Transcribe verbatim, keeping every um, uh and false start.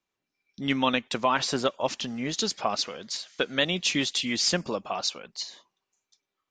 Mnemonic devices are often used as passwords, but many choose to use simpler passwords.